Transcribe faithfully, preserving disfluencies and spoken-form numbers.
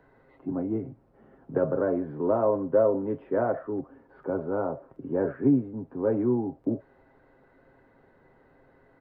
моей. Добра и зла он дал мне чашу, сказав: я жизнь твою у